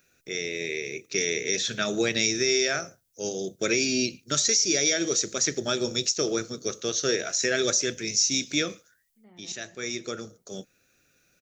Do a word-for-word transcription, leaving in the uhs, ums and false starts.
eh, que es una buena idea. O por ahí, no sé si hay algo, se puede hacer como algo mixto o es muy costoso de hacer algo así al principio claro. y ya después ir con un, como